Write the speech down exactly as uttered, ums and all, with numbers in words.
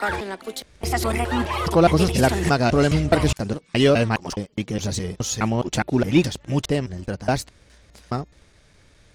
en la pucha. Estas son con las cosas que la maga problema un parque tanto. Yo además y que es así, se amo mucha cula y ligas, mucho tema en el tratast.